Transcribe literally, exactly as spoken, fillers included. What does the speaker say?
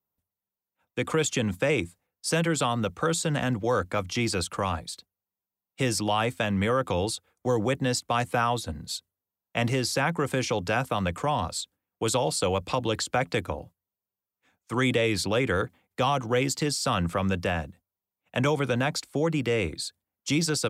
The Christian faith centers on the person and work of Jesus Christ. His life and miracles were witnessed by thousands, and his sacrificial death on the cross was also a public spectacle. Three days later, God raised his Son from the dead, and over the next forty days, Jesus